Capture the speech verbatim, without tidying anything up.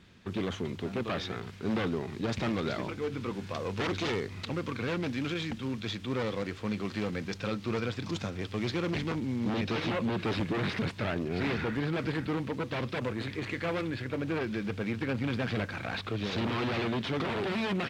Aquí el asunto. ¿Qué pasa? Endollo, ya está endollado. Estoy francamente preocupado. ¿Por qué? Hombre, porque realmente, yo no sé si tu tesitura radiofónica últimamente está a la altura de las circunstancias, porque es que ahora mismo... Mi, tesi mi tesitura está extraña, ¿eh? Sí, es que tienes una tesitura un poco torta, porque es, es que acaban exactamente de, de, de pedirte canciones de Ángela Carrasco. Yo... Sí, no, ya lo he dicho. ¿Cómo te digo?